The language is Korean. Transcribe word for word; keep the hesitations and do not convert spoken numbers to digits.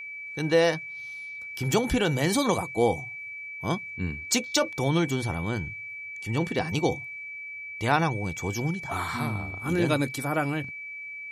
근데 김종필은 맨손으로 갔고 어? 음. 직접 돈을 준 사람은 김종필이 아니고 대한항공의 조중훈이다. 아하, 음, 하늘 가득히 사랑을.